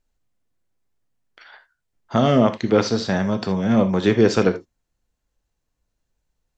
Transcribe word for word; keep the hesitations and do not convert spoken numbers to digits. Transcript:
हाँ, आपकी बात से सहमत हूँ मैं, और मुझे भी ऐसा लग